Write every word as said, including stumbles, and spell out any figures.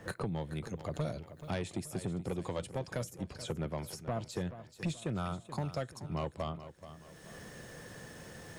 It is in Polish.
komowni kropka p l. A jeśli chcecie wyprodukować podcast i potrzebne Wam wsparcie, piszcie na kontakt małpa